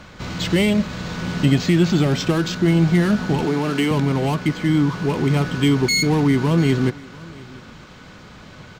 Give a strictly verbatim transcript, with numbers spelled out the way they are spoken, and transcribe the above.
screen. You can see this is our start screen here. What we want to do, I'm going to walk you through what we have to do before we run these.